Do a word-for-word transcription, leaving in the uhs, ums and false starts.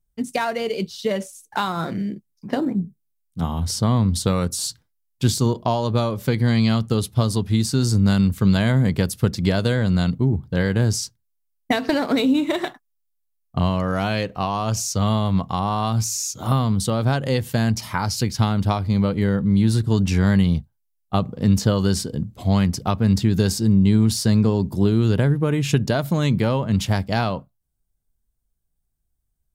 scouted. It's just um, filming. Awesome. So it's just all about figuring out those puzzle pieces. And then from there, it gets put together. And then, ooh, there it is. Definitely. All right. Awesome. Awesome. So I've had a fantastic time talking about your musical journey up until this point, up into this new single, Glue, that everybody should definitely go and check out.